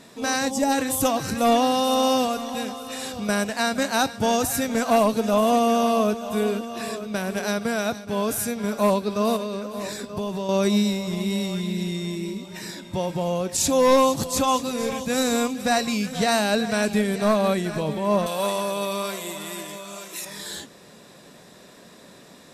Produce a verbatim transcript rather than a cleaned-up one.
مجر ساخلاد من ام عباسم آغلاد من ام عباسم آغلاد بابایی بابا çok çağırdım veli gelmedin ay baba.